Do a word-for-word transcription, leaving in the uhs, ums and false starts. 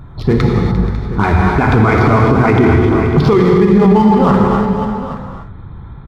I flatter myself that I do. So you've been here a long time.